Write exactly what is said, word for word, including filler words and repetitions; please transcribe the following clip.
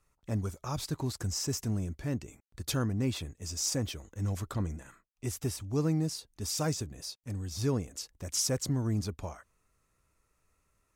And with obstacles consistently impending, determination is essential in overcoming them. It's this willingness, decisiveness, and resilience that sets Marines apart.